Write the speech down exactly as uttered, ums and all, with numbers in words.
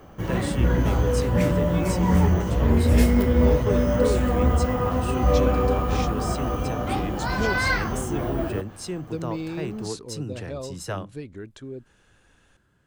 但是每个进去的一起人超前，国会对于加码税制的讨论就陷入僵局，目前似乎仍见不到太多进展迹象。